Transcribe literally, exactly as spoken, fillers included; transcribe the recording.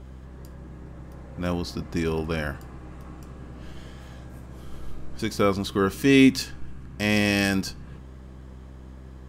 That was the deal there. six thousand square feet, and